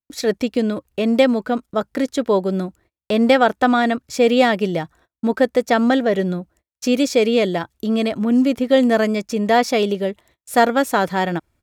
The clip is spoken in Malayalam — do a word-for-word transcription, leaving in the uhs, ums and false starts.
ശ്രദ്ധിക്കുന്നു എന്റെ മുഖം വക്രിച്ചുപോകുന്നു എന്റെ വർത്തമാനം ശരിയാകില്ല മുഖത്ത് ചമ്മൽ വരുന്നു ചിരി ശരിയല്ല ഇങ്ങനെ മുൻവിധികൾ നിറഞ്ഞ ചിന്താശൈലികൾ സർവസാധാരണം